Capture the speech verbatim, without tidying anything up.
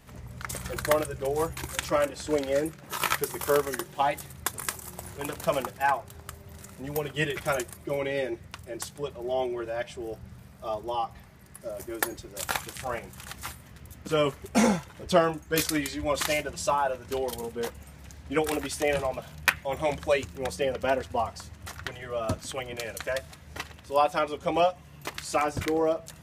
in front of the door and trying to swing in because the curve of your pipe end up coming out. And you want to get it kind of going in and split along where the actual uh, lock uh, goes into the, the frame. So the term basically is you want to stand to the side of the door a little bit. You don't want to be standing on the on home plate. You want to stand in the batter's box when you're uh, swinging in, okay? So a lot of times it'll come up, size the door up,